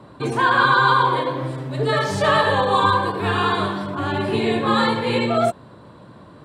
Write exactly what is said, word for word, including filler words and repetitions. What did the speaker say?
With that shadow on the ground, I hear my people